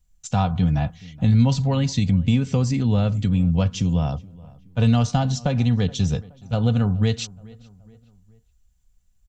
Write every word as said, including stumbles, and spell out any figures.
Stop doing that. And most importantly, so you can be with those that you love, doing what you love. But I know it's not just about getting rich, is it? It's about living a rich